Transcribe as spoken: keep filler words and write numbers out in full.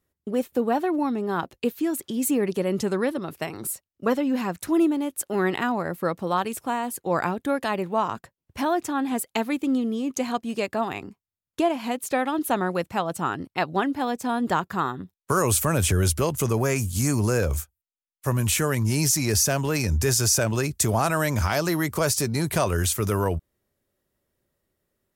With the weather warming up, it feels easier to get into the rhythm of things. Whether you have twenty minutes or an hour for a Pilates class or outdoor guided walk, Peloton has everything you need to help you get going. Get a head start on summer with Peloton at one peloton dot com. Burrow's furniture is built for the way you live. From ensuring easy assembly and disassembly to honoring highly requested new colors for their